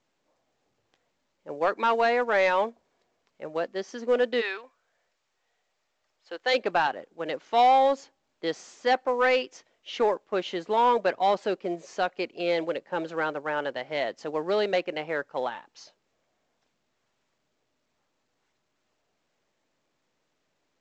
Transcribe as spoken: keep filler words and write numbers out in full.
and work my way around. And what this is going to do, so think about it. When it falls, this separates, short pushes long, but also can suck it in when it comes around the round of the head. So we're really making the hair collapse.